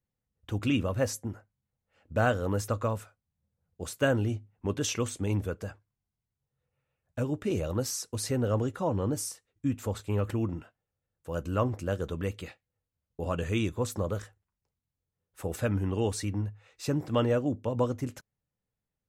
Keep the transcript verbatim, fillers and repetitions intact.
tok livet av hesten. Bærerne stakk av, og Stanley måtte slåss med innfødte. Europeernes og senere amerikanernes utforsking av kloden var et langt lerret å bleke, og hadde høye kostnader. For fem hundre år siden kjente man i Europa bare til